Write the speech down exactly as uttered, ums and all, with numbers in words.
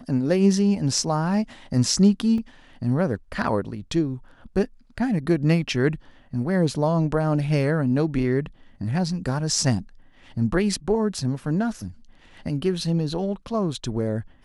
and lazy and sly and sneaky and rather cowardly, too, but kind of good-natured, and wears long brown hair and no beard, and hasn't got a cent, and Brace boards him for nothing, and gives him his old clothes to wear,